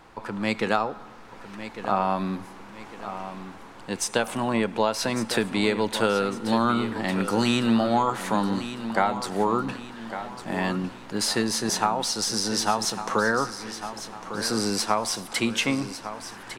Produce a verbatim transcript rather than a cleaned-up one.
Could make it out. Could make it out. Um, um, it's definitely a blessing to be able to learn and glean more from God's Word. And this is His house. This is His house of prayer. This is His house of teaching.